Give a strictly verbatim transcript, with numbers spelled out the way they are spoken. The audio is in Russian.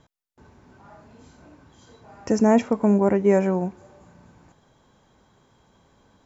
ты знаешь в каком городе я живу